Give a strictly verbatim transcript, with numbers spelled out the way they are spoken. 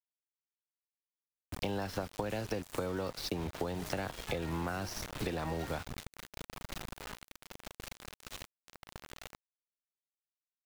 En las afueras del pueblo se encuentra el Mas de la Muga.